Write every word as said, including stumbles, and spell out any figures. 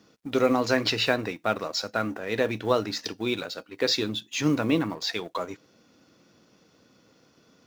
Durant els anys seixanta i part dels setanta era habitual distribuir les aplicacions juntament amb el seu codi font.